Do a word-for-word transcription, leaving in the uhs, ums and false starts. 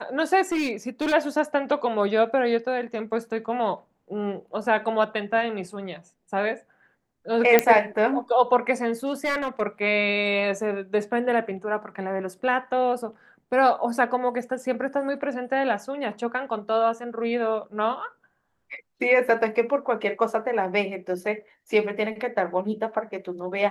No sé si, si tú las usas tanto como yo, pero yo todo el tiempo estoy como, mm, o sea, como atenta de mis uñas, ¿sabes? O, que se- Exacto. o- o porque se ensucian, o porque se desprende la pintura porque la de los platos, o- pero, o sea, como que estás, siempre estás muy presente de las uñas, chocan con todo, hacen ruido, ¿no? Sí, exacto, es que por cualquier cosa te las ves, entonces siempre tienen que estar bonitas para que tú no veas